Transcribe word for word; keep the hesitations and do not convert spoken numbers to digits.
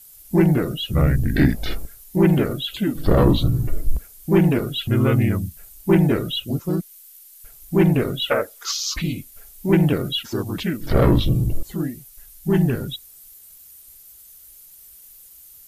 Windows ninety-eight, Windows two thousand, Windows Millennium, Windows Wither, Windows X P, Windows Server two thousand three, Windows